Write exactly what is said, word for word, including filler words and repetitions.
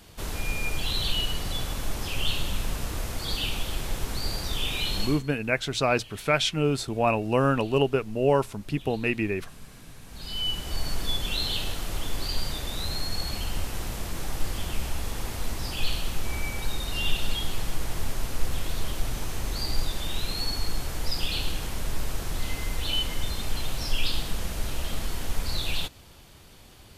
Movement and exercise professionals who want to learn a little bit more from people maybe they've